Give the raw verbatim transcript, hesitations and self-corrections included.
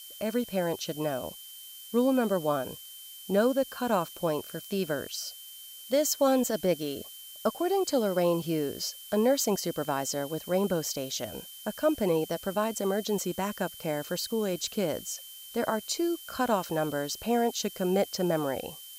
every parent should know. Rule number one, know the cutoff point for fevers. This one's a biggie. According to Lorraine Hughes, a nursing supervisor with Rainbow Station, a company that provides emergency backup care for school-age kids, there are two cutoff numbers parents should commit to memory.